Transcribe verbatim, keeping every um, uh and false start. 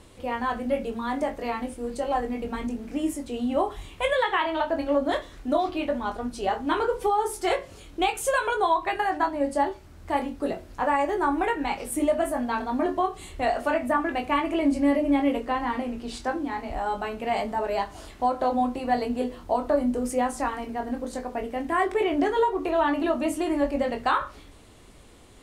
ാണ് അതിൻ്റെ ഡിമാൻഡ് എത്രയാണ്, ഫ്യൂച്ചറിൽ അതിൻ്റെ ഡിമാൻഡ് ഇൻക്രീസ് ചെയ്യുമോ എന്നുള്ള കാര്യങ്ങളൊക്കെ നിങ്ങളൊന്ന് നോക്കിയിട്ട് മാത്രം ചെയ്യാം. നമുക്ക് ഫസ്റ്റ് നെക്സ്റ്റ് നമ്മൾ നോക്കേണ്ടത് എന്താണെന്ന് ചോദിച്ചാൽ കരിക്കുലം, അതായത് നമ്മുടെ സിലബസ് എന്താണ്. നമ്മളിപ്പോൾ ഫോർ എക്സാമ്പിൾ മെക്കാനിക്കൽ എഞ്ചിനീയറിംഗ് ഞാൻ എടുക്കാനാണ് എനിക്കിഷ്ടം, ഞാൻ ഭയങ്കര എന്താ പറയുക ഓട്ടോമോട്ടീവ് അല്ലെങ്കിൽ ഓട്ടോ എന്തൂസിയാസ്റ്റ് ആണ്, എനിക്ക് അതിനെക്കുറിച്ചൊക്കെ പഠിക്കാൻ താല്പര്യമുണ്ട് എന്നുള്ള കുട്ടികളാണെങ്കിൽ ഒബ്വിയസ്ലി നിങ്ങൾക്ക് ഇതെടുക്കാം.